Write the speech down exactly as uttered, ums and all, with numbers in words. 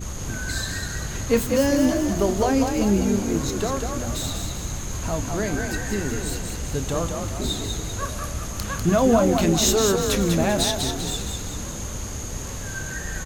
If then the light in you is darkness, how great is the darkness? No one can serve two masters.